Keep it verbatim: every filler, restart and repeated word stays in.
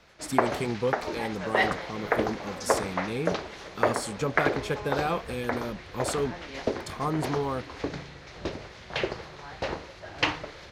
Stephen King book and the Brian De Palma film of the same name. Uh, so jump back and check that out, and uh, also tons more